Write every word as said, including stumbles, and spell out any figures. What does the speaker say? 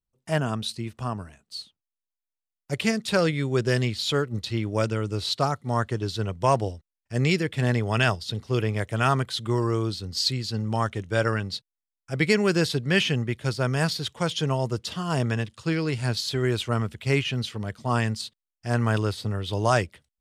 And I'm Steve Pomerantz. I can't tell you with any certainty whether the stock market is in a bubble, and neither can anyone else, including economics gurus and seasoned market veterans. I begin with this admission because I'm asked this question all the time, and it clearly has serious ramifications for my clients and my listeners alike.